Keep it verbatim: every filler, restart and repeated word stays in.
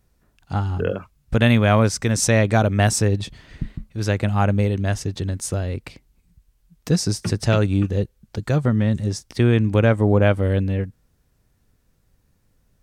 Um, yeah. But anyway, I was going to say I got a message. It was like an automated message, and it's like, this is to tell you that the government is doing whatever, whatever, and they're